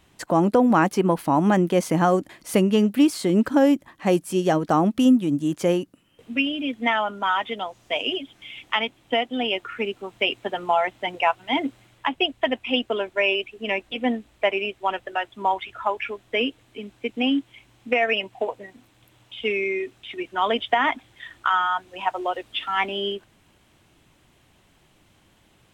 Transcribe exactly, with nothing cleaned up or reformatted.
廣東話節目訪問嘅時候，承認 Reed 選區係自由黨邊緣議席。Reed is now a marginal seat, and it's certainly a critical seat for the Morrison government. I think for the people of Reed, you know, given that it is one of the most multicultural seats in Sydney, very important to to acknowledge that. Um, we have a lot of Chinese